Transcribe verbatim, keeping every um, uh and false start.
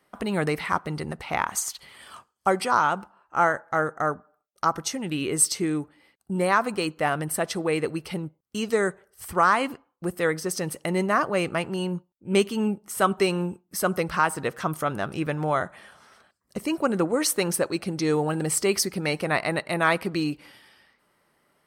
happening or they've happened in the past. Our job, our, our, our opportunity is to navigate them in such a way that we can either thrive with their existence, and in that way, it might mean making something, something positive come from them even more. I think one of the worst things that we can do, and one of the mistakes we can make, and I, and, and I could be